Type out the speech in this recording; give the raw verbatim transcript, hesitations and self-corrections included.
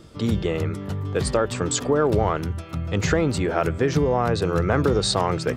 D game that starts from square one and trains you how to visualize and remember the songs that